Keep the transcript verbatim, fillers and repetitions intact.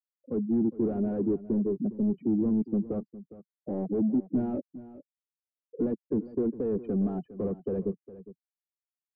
a Gyűrűk uránál egyébként ez nekem is úgy van, viszont a, a Hobbitnál legtöbbször teljesen más karaktereket